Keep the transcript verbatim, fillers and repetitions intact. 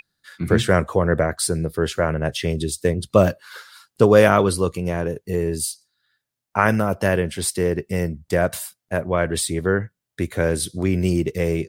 mm-hmm. first round cornerbacks in the first round, and that changes things. But the way I was looking at it is I'm not that interested in depth at wide receiver because we need a